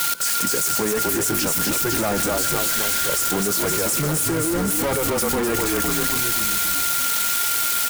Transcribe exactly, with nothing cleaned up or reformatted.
Dieses Projekt ist wissenschaftlich begleitet. Das Bundesverkehrsministerium fördert das Projekt.